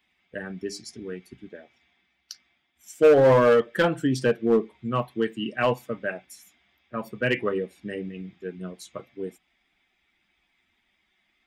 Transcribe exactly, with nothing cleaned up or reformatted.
then this is the way to do that. For countries that work not with the alphabet, alphabetic way of naming the notes, but with